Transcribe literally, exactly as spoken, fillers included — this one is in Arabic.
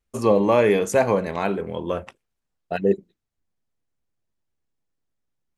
والله سهوا يا معلم والله. عليك.